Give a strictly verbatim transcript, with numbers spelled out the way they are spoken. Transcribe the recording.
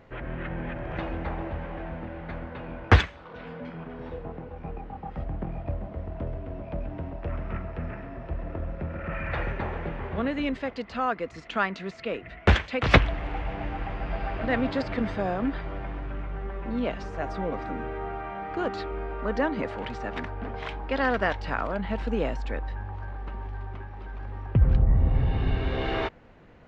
One of the infected targets is trying to escape. Take... Let me just confirm. Yes, that's all of them. Good. We're done here, forty-seven. Get out of that tower and head for the airstrip.